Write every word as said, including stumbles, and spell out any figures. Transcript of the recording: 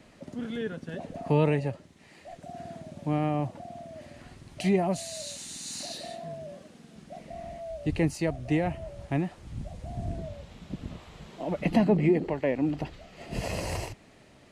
हो रहेछ tree house you can C up there हैन अब यताको भ्यू एकपल्ट हेरौँ न त